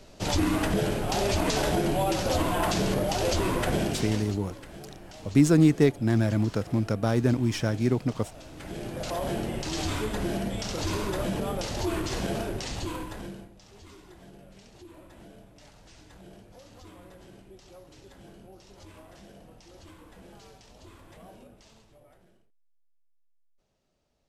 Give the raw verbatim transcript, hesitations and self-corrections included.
Félé volt. A bizonyíték nem erre mutat, mondta Biden újságíróknak a...